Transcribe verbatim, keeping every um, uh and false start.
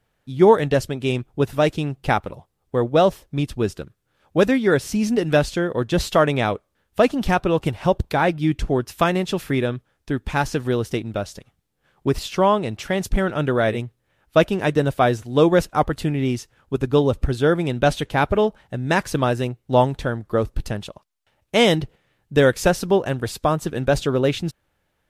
your investment game with Viking Capital, where wealth meets wisdom. Whether you're a seasoned investor or just starting out, Viking Capital can help guide you towards financial freedom through passive real estate investing. With strong and transparent underwriting, Viking identifies low-risk opportunities with the goal of preserving investor capital and maximizing long-term growth potential. And their accessible and responsive investor relations